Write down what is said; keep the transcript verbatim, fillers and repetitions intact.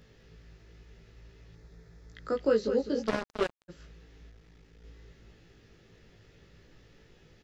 какой звук издал лев?